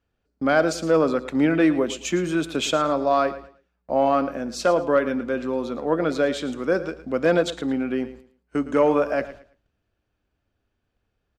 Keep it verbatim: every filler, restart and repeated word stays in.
Madisonville is a community which chooses to shine a light on and celebrate individuals and organizations within, within its community who go the